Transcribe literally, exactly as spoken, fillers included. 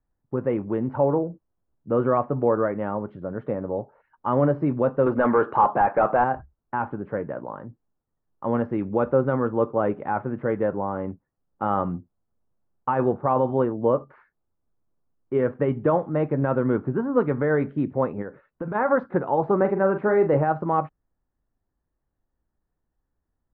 with a win total. Those are off the board right now, which is understandable. I want to see what those numbers pop back up at after the trade deadline. I want to see what those numbers look like after the trade deadline. Um, I will probably look if they don't make another move, because this is like a very key point here. The Mavericks could also make another trade. They have some options.